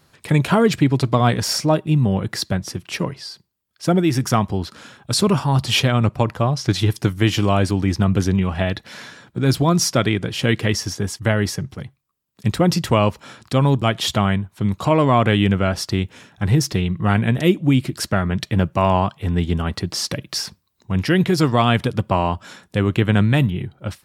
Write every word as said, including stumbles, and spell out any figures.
can encourage people to buy a slightly more expensive choice. Some of these examples are sort of hard to share on a podcast as you have to visualize all these numbers in your head, but there's one study that showcases this very simply. In twenty twelve, Donald Lichtstein from Colorado University and his team ran an eight-week experiment in a bar in the United States. When drinkers arrived at the bar, they were given a menu of